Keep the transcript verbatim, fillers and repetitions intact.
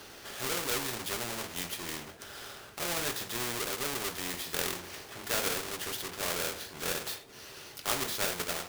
Hello ladies and gentlemen of YouTube. I wanted to do a little review today. I've got an interesting product that I'm excited about.